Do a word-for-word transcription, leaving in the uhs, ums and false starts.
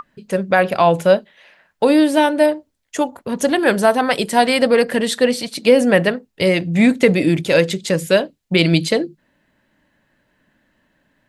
gittim. Belki altı. O yüzden de çok hatırlamıyorum. Zaten ben İtalya'yı da böyle karış karış hiç gezmedim. Ee, büyük de bir ülke açıkçası benim için.